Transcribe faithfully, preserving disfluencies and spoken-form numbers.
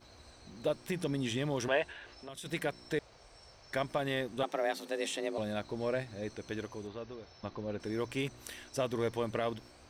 Týmto my nič nemôžeme. No čo týka tej kampane, za prvé ja som tedy ešte nebol na komore, hej, to je päť rokov dozadu, na komore tri roky. Za druhé poviem pravdu,